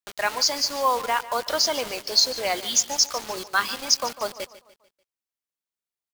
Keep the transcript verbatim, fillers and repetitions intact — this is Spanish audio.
Encontramos en su obra otros elementos surrealistas como imágenes con contenido